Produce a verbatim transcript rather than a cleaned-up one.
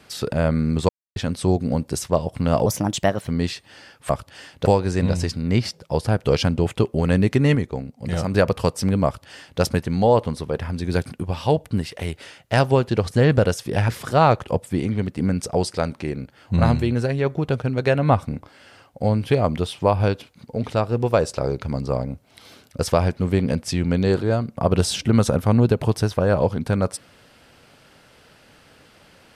ähm, entzogen und es war auch eine Auslandssperre für mich vorgesehen, mhm. dass ich nicht außerhalb Deutschland durfte ohne eine Genehmigung. Und ja. das haben sie aber trotzdem gemacht. Das mit dem Mord und so weiter haben sie gesagt, überhaupt nicht. Ey, er wollte doch selber, dass wir, er fragt, ob wir irgendwie mit ihm ins Ausland gehen. Und mhm. dann haben wir ihm gesagt, ja gut, dann können wir gerne machen. Und ja, das war halt unklare Beweislage, kann man sagen. Es war halt nur wegen Entziehung Mineria, aber das Schlimme ist einfach nur, der Prozess war ja auch international.